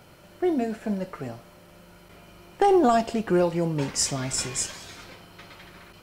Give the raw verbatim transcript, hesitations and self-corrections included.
Remove from the grill. Then lightly grill your meat slices.